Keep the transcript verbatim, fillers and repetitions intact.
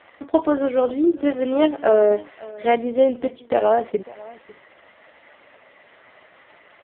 Je vous propose aujourd'hui de venir euh, réaliser une petite erreur.